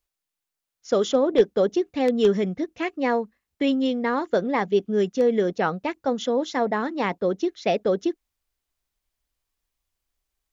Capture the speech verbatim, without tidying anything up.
Xổ số được tổ chức theo nhiều hình thức khác nhau, tuy nhiên nó vẫn là việc người chơi lựa chọn các con số, sau đó nhà tổ chức sẽ tổ chức